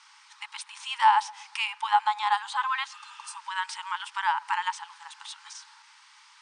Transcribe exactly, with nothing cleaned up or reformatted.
de pesticidas que puedan dañar a los árboles y que incluso puedan ser malos para, para la salud de las personas.